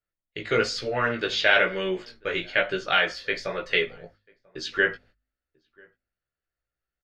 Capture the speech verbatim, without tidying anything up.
He could have sworn the shadow moved, but he kept his eyes fixed on the table, his grip